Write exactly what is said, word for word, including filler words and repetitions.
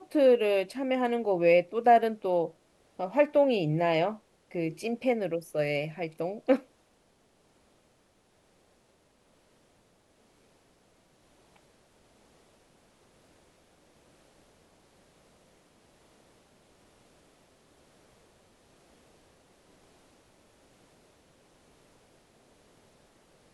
콘서트를 참여하는 거 외에 또 다른 또 어, 활동이 있나요? 그 찐팬으로서의 활동?